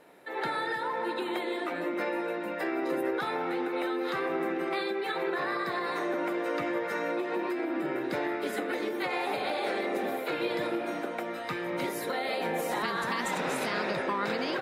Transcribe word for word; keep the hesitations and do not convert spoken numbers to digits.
Fantastic sound of harmony.